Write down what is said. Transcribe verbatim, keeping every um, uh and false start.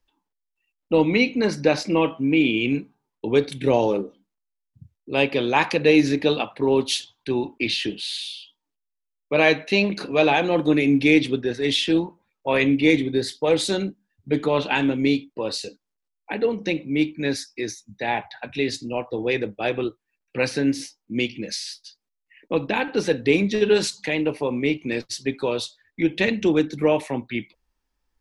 Now, meekness does not mean withdrawal, like a lackadaisical approach to issues. But I think, well, I'm not going to engage with this issue or engage with this person because I'm a meek person. I don't think meekness is that, at least not the way the Bible presents meekness. Now, that is a dangerous kind of a meekness because you tend to withdraw from people.